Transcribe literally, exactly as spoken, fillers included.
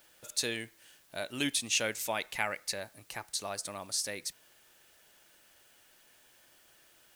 Two, uh, Luton showed fight character and capitalised on our mistakes.